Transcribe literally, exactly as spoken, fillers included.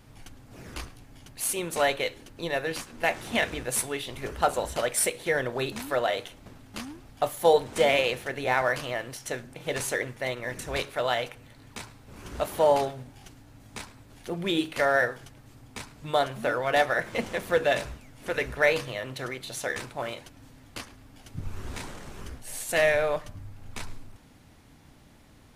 seems like it, you know, there's, that can't be the solution to a puzzle, to, like, sit here and wait for, like, a full day for the hour hand to hit a certain thing, or to wait for, like, a full week or month or whatever for the for the gray hand to reach a certain point. So